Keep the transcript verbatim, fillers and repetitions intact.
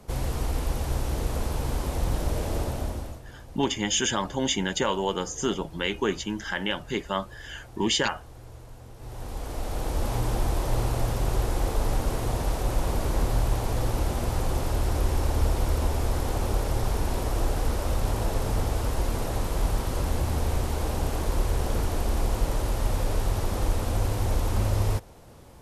目前市场通行的较多的四种玫瑰金含量配方如下。